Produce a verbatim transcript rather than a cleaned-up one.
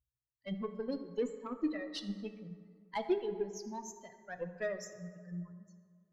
And hopefully with this healthy direction taken, I think it will be a small step but a very significant one.